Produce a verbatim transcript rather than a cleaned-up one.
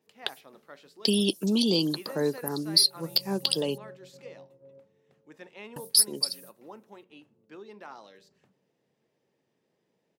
The milling programs were calculated with an annual printing budget of one point eight billion dollars.